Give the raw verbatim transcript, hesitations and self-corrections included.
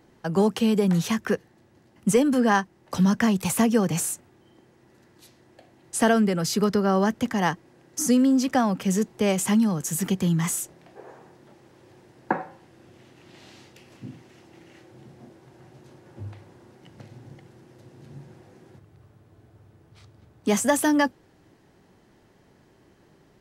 合計でにひゃく、全部が細かい手作業です。サロンでの仕事が終わってから睡眠時間を削って作業を続けています。安田さんが